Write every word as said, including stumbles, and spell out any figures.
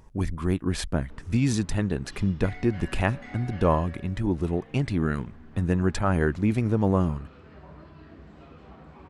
With great respect, these attendants conducted the cat and the dog into a little anteroom and then retired, leaving them alone.